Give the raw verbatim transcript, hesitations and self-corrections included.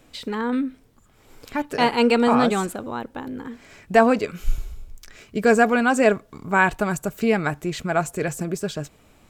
És nem. Hát engem ez az. Nagyon zavar benne. De hogy igazából én azért vártam ezt a filmet is, mert azt éreztem, hogy biztos lesz